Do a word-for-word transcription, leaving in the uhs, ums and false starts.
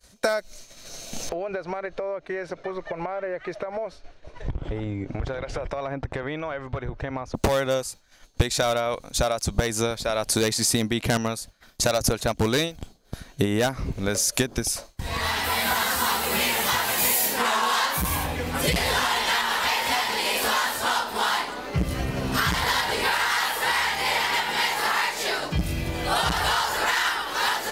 Hubo un desmadre y todo aquí, se puso con madre y aquí estamos. Y muchas gracias a toda la gente que vino, everybody who came out and supported us. Big shout out, shout out to Beza, shout out to H C C and B cameras, shout out to El Champulín. Y yeah, let's get this.